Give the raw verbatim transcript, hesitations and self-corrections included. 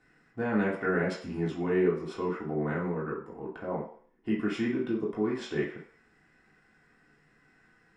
Then, after asking his way of the sociable landlord of the hotel, he proceeded to the police station.